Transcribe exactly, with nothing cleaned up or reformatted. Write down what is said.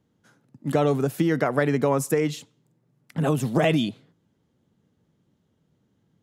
got over the fear, got ready to go on stage, and I was ready.